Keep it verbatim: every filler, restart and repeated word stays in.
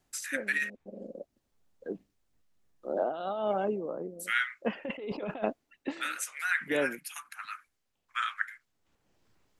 بتحب ايه؟ اه ايوه ايوه. فاهم؟ ايوه. لا سماعة كبيرة دي جامد. بتحط على بقى مكان.